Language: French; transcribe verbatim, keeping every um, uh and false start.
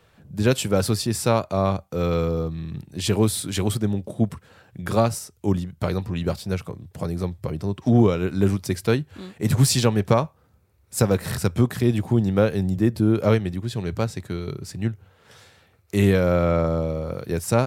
Déjà, tu vas associer ça à euh, j'ai, reçu, j'ai ressoudé mon couple grâce, au li- par exemple, au libertinage, comme, pour un exemple parmi tant d'autres, ou à l'ajout de sextoy. Mm. Et du coup, si j'en mets pas, ça, va cré- ça peut créer du coup une, ima- une idée de ah oui, mais du coup, si on le met pas, c'est que c'est nul. Et il euh, y a de ça.